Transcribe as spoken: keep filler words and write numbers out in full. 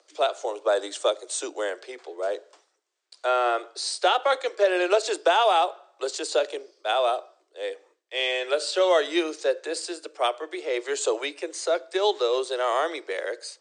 platforms by these fucking suit-wearing people, right? Um, stop our competitive. Let's just bow out. Let's just fucking bow out. Hey. And let's show our youth that this is the proper behavior so we can suck dildos in our army barracks